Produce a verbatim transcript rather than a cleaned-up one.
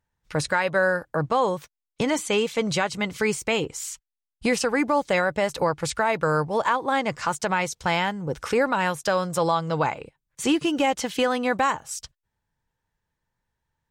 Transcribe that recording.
prescriber, or both in a safe and judgment-free space. Your Cerebral therapist or prescriber will outline a customized plan with clear milestones along the way, so you can get to feeling your best.